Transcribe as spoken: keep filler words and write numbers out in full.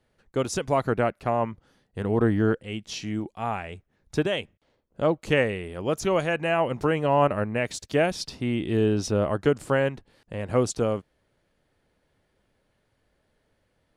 Go to scent blocker dot com and order your H U I today. Okay, let's go ahead now and bring on our next guest. He is uh, our good friend and host of